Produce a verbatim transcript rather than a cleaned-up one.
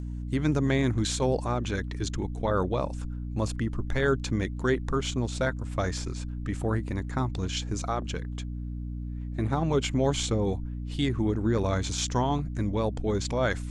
Even the man whose sole object is to acquire wealth must be prepared to make great personal sacrifices before he can accomplish his object. And how much more so he who would realize a strong and well-poised life